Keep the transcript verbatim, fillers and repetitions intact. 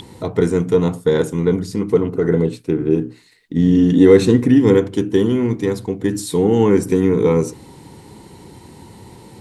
apresentando a festa, não lembro se não foi num programa de T V. E, e eu achei incrível, né? Porque tem, tem as competições, tem as,